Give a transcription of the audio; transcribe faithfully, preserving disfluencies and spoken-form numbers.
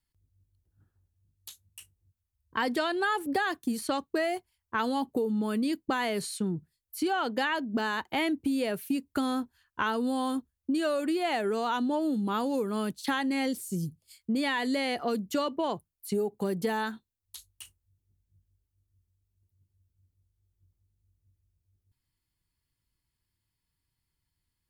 Àjọ NAFDAC sọ pé àwọn kò mọ̀ nípa ẹ̀sùn tí ọ̀gá àgbà N P F fi kan àwọn ní orí ẹ̀rọ amóhùnmáwòrán Channels ní alẹ́ Ọjọ́bọ̀ tí ó kọjá.